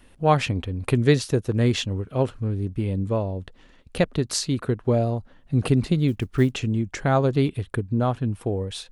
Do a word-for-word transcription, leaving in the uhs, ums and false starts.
Washington, convinced that the nation would ultimately be involved, kept its secret well and continued to preach a neutrality it could not enforce.